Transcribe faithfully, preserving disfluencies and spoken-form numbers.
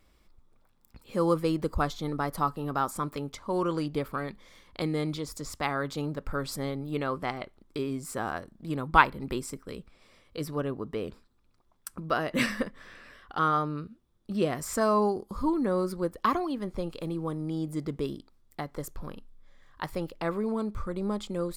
He'll evade the question by talking about something totally different and then just disparaging the person, you know, that is, uh, you know, Biden basically is what it would be. But, um, yeah, so who knows with, I don't even think anyone needs a debate at this point. I think everyone pretty much knows